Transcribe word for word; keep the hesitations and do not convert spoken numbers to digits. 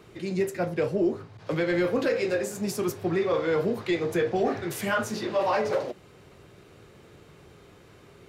Wir gehen jetzt gerade wieder hoch. Und wenn wir runtergehen, dann ist es nicht so das Problem. Aber wenn wir hochgehen und der Boden entfernt sich immer weiter.